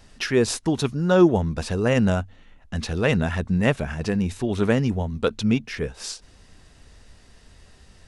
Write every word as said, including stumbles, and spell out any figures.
Trius thought of no one but Helena, and Helena had never had any thought of anyone but Demetrius.